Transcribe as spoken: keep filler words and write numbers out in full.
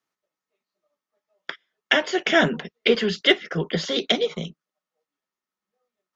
At the camp it was difficult to see anything.